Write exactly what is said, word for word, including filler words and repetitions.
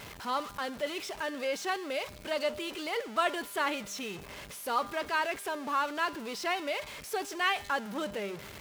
हम अंतरिक्ष अन्वेषण में प्रगतिक लेल बड़ उत्साहित छी। सब प्रकारक संभावनाक विषयमे सोचनाइ अद्भुत अछि।